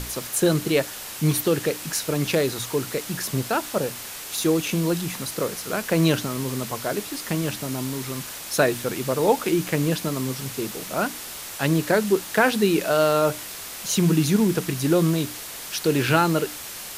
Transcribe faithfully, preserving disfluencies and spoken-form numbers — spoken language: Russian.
в центре не столько X-франчайза, сколько X-метафоры, все очень логично строится, да? Конечно, нам нужен Апокалипсис, конечно, нам нужен Сайфер и Варлок, и, конечно, нам нужен Фейбл, да? Они как бы... Каждый э, символизирует определенный, что ли, жанр